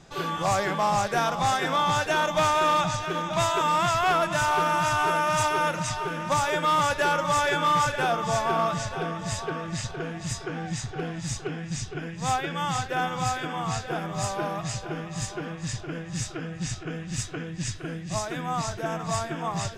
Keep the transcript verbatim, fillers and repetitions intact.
وای مادر وای مادر وای مادر وای مادر وای مادر وای مادر وای مادر وای مادر وای مادر